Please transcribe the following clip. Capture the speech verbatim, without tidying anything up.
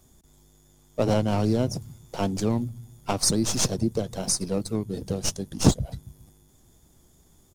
و در نهایت پنجم، افزایش شدید در تحصیلات و بهداشت بیشتر.